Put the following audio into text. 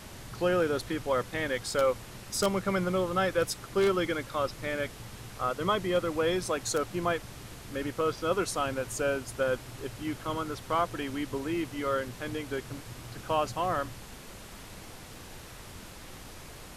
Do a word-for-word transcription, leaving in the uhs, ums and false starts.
clearly those people are panicked. So someone coming in the middle of the night, that's clearly going to cause panic. Uh, there might be other ways, like so if you might maybe post another sign that says that if you come on this property, we believe you are intending to, to cause harm.